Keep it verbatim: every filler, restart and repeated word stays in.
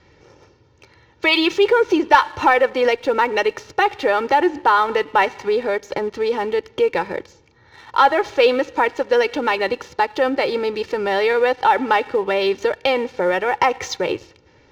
Radio frequency is that part of the electromagnetic spectrum that is bounded by three hertz and three hundred gigahertz. Other famous parts of the electromagnetic spectrum that you may be familiar with are microwaves or infrared or X-rays.